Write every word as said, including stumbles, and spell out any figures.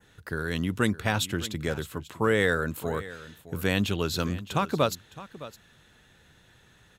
And you bring pastors together for prayer and for evangelism. Talk about